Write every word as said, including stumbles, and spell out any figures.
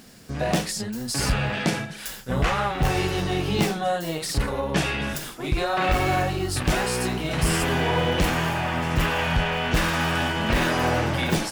Backs in the sun. Now I'm waiting to hear my next call. We got all ideas pressed against the wall.